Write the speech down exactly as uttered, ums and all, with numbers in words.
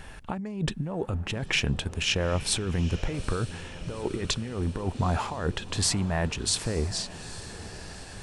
I made no objection to the sheriff serving the paper, though it nearly broke my heart to see Madge's face.